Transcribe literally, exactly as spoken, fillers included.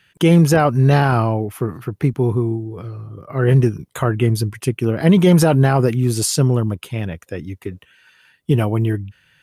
games out now for, for people who uh, are into card games in particular? Any games out now that use a similar mechanic that you could, you know, when you're